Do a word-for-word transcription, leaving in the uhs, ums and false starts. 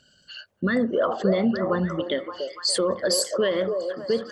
Well, we often length one meter. So a square with